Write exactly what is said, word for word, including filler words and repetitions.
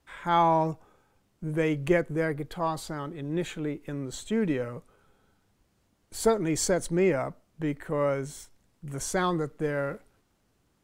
how they get their guitar sound initially in the studio certainly sets me up, because the sound that they're